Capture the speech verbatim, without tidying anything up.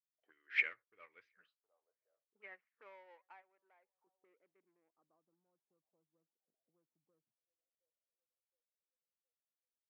to share with our listeners? Yes, so I would like to say a bit more about the Montreal project with this